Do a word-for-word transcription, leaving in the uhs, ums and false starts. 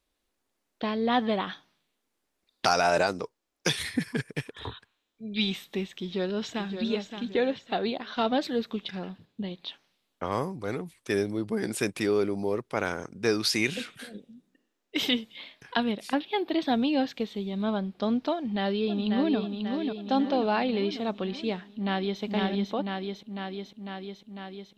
Taladra. Taladrando. Viste, es que yo lo sabía, es que yo lo sabía. Jamás lo he escuchado, de hecho. Ah, bueno, tienes muy buen sentido del humor para deducir. A ver, habían tres amigos que se llamaban Tonto, Nadie y Ninguno. Tonto va y le dice a la policía, nadie se cayó en el pot. Nadie, nadie, nadie, nadie, nadie,